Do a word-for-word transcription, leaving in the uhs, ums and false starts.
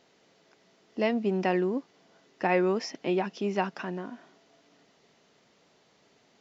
Lamb Vindaloo Gyros and Yakizakana